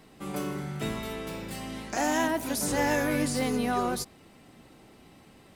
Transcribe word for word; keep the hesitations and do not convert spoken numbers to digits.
Adversaries in your